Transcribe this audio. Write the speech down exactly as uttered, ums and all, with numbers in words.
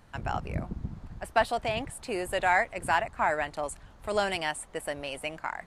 on Bellevue. A special thanks to Zadart Exotic Car Rentals for loaning us this amazing car.